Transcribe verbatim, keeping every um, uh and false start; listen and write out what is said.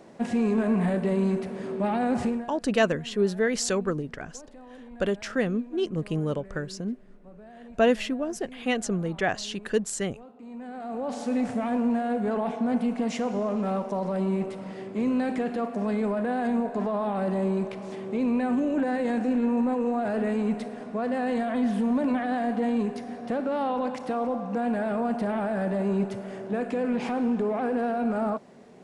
Altogether, she was very soberly dressed, but a trim, neat-looking little person. But if she wasn't handsomely dressed, she could sing. ولا يعز من عاديت تباركت ربنا وتعاليت لك الحمد على ما